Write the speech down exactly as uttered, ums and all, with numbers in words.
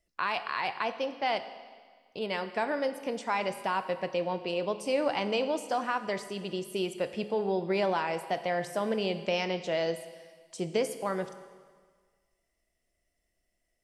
I, I, I think that, you know, governments can try to stop it, but they won't be able to, and they will still have their C B D Cs, but people will realize that there are so many advantages to this form of